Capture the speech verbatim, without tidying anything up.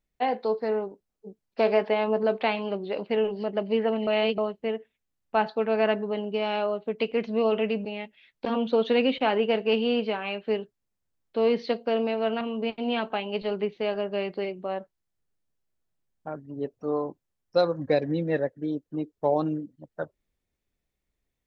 है तो फिर क्या कहते हैं, मतलब टाइम लग जाए फिर, मतलब वीजा बन गया है और फिर पासपोर्ट वगैरह भी बन गया है और फिर टिकट्स भी ऑलरेडी भी हैं। तो हम सोच रहे हैं कि शादी करके ही जाएं फिर। तो इस चक्कर में, वरना हम भी नहीं आ पाएंगे जल्दी से अगर गए तो एक बार। अब ये तो सब गर्मी में रख दी, इतनी कौन मतलब